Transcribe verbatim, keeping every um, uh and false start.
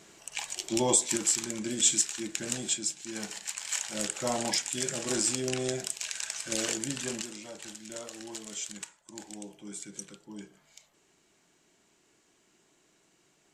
плоские, цилиндрические, конические, камушки абразивные. Видим держатель для войлочных кругов, то есть это такой